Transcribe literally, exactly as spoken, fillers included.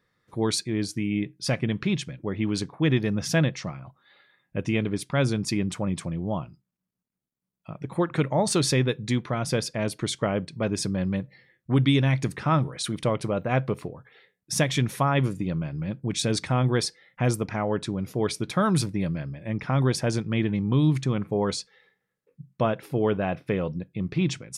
Of course, it is the second impeachment, where he was acquitted in the Senate trial at the end of his presidency in twenty twenty-one. Uh, the court could also say that due process as prescribed by this amendment would be an act of Congress. We've talked about that before. Section five of the amendment, which says Congress has the power to enforce the terms of the amendment, and Congress hasn't made any move to enforce but for that failed impeachment.